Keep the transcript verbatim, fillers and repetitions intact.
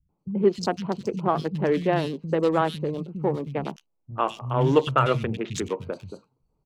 his fantastic partner, Terry Jones. They were writing and performing together. I'll, I'll look that up in history books, Esther.